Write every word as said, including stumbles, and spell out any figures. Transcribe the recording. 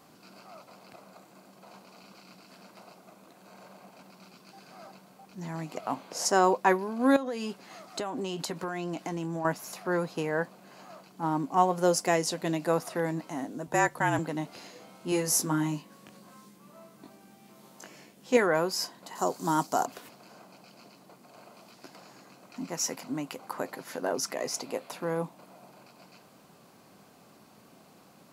There we go. So I really don't need to bring any more through here. Um, all of those guys are going to go through, and, and in the background I'm going to use my heroes to help mop up. I guess I can make it quicker for those guys to get through.